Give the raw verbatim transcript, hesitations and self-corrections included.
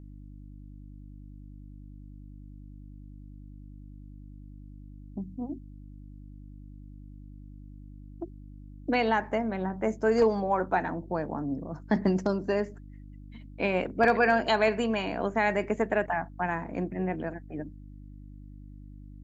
Ujú. Me late, me late. Estoy de humor para un juego, amigo. Entonces, eh, pero, pero, a ver, dime, o sea, ¿de qué se trata para entenderle rápido?